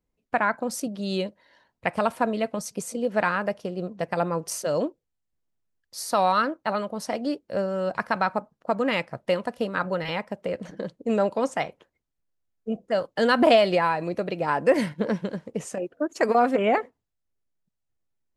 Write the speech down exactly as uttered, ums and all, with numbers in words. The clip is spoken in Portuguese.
Pra conseguir pra aquela família conseguir se livrar daquele daquela maldição, só ela não consegue, hã, acabar com a com a boneca. Tenta queimar a boneca, tenta e não consegue. Então Annabelle, ai, muito obrigada. Isso aí, tu chegou a ver?